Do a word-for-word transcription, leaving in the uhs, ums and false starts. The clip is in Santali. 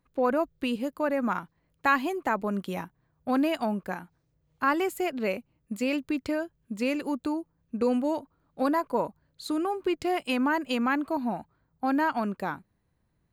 ᱯᱚᱨᱚᱵᱽ ᱯᱤᱦᱟᱹ ᱠᱚᱨᱮ ᱢᱟ ᱛᱟᱦᱮᱸᱱ ᱛᱟᱵᱚᱱ ᱜᱮᱭᱟ ᱚᱱᱮ ᱚᱝᱠᱟ᱾ ᱟᱞᱮ ᱥᱮᱫ ᱨᱮ ᱡᱮᱞ ᱯᱤᱴᱷᱟᱹ, ᱡᱮᱞ ᱩᱛᱩ, ᱰᱳᱸᱵᱳᱜ ᱚᱱᱟ ᱠᱚ ᱥᱩᱱᱩᱢ ᱯᱤᱴᱷᱟᱹ ᱮᱢᱟᱱ ᱮᱢᱟᱱ ᱠᱚᱦᱚᱸ ᱚᱱᱟ ᱚᱱᱠᱟ᱾